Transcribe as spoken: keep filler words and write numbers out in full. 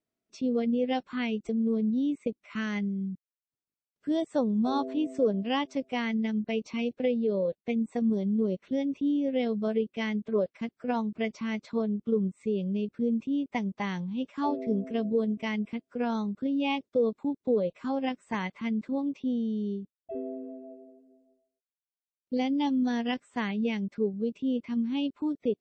ชีวนิรภัยจำนวนยี่สิบคันเพื่อส่งมอบให้ส่วนราชการนำไปใช้ประโยชน์เป็นเสมือนหน่วยเคลื่อนที่เร็วบริการตรวจคัดกรองประชาชนกลุ่มเสี่ยงในพื้นที่ต่างๆให้เข้าถึงกระบวนการคัดกรองเพื่อแยกตัวผู้ป่วยเข้ารักษาทันท่วงทีและนำมารักษาอย่างถูกวิธีทำให้ผู้ติด